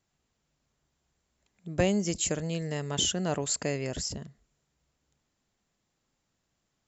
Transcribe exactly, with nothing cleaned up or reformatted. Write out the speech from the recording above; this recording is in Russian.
бенди чернильная машина русская версия